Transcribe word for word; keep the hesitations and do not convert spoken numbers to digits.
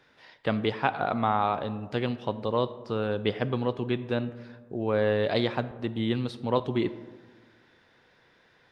كان بيحقق مع إن تاجر مخدرات آه، بيحب مراته جدا، واي حد بيلمس مراته